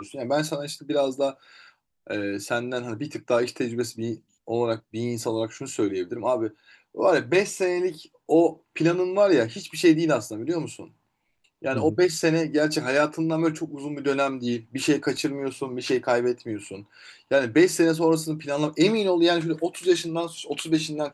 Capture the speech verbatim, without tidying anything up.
Yani ben sana işte biraz da e, senden hani bir tık daha iş tecrübesi bir olarak bir insan olarak şunu söyleyebilirim. Abi var ya beş senelik o planın var ya hiçbir şey değil aslında biliyor musun? Hı Yani o hı. beş sene gerçi hayatından böyle çok uzun bir dönem değil. Bir şey kaçırmıyorsun, bir şey kaybetmiyorsun. Yani beş sene sonrasını planlam emin ol yani şöyle otuz yaşından otuz beşinden